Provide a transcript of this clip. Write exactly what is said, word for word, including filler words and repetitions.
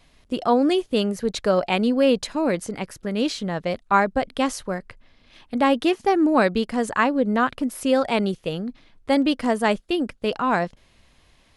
The only things which go any way towards an explanation of it are but guesswork, and I give them more because I would not conceal anything than because I think they are.